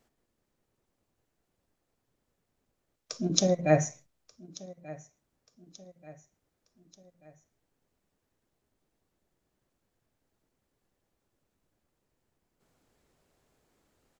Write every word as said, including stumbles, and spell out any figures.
Muchas gracias, muchas gracias, muchas gracias, muchas gracias.